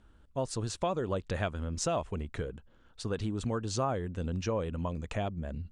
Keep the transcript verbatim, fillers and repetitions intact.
Also, his father liked to have him himself when he could, so that he was more desired than enjoyed among the cabmen.